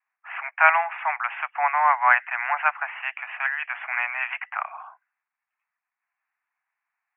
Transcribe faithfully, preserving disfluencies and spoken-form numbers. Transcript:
Son talent semble cependant avoir été moins apprécié que celui de son aîné Victor.